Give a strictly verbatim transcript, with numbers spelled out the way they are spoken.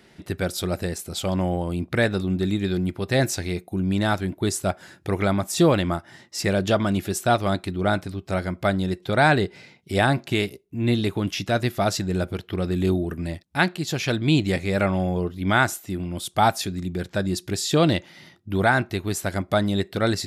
perso la testa, sono in preda ad un delirio di onnipotenza che è culminato in questa proclamazione, ma si era già manifestato anche durante tutta la campagna elettorale e anche nelle concitate fasi dell'apertura delle urne. Anche i social media, che erano rimasti uno spazio di libertà di espressione, durante questa campagna elettorale si